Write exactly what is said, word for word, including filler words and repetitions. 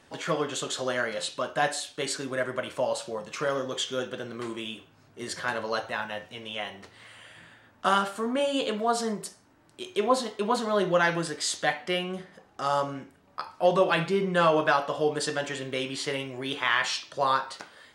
The trailer just looks hilarious, but that's basically what everybody falls for. The trailer looks good, but then the movie is kind of a letdown at, in the end. Uh, for me, it wasn't, it wasn't, it wasn't really what I was expecting. Um, although I did know about the whole Misadventures in Babysitting rehashed plot